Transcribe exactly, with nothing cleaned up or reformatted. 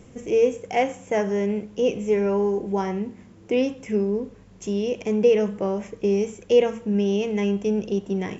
is S seven eight zero one three two G and date of birth is eight of May nineteen eighty nine